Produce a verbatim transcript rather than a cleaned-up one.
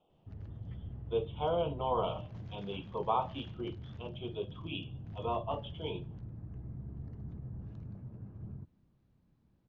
The Terranora and the Kobaki Creeks enter the Tweed about upstream.